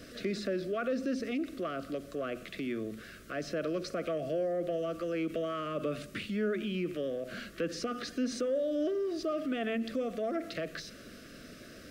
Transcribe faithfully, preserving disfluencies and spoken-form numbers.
He says, what does this ink blot look like to you? I said, it looks like a horrible, ugly blob of pure evil that sucks the souls of men into a vortex